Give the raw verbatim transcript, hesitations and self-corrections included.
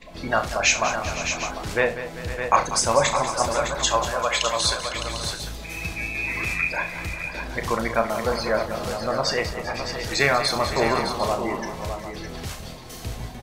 inatlaşma ve artık savaş tamtamlarının çalmaya başlaması ekonomik anlamda ziyade nasıl etkileyecek, bize yansıması olur mu falan diye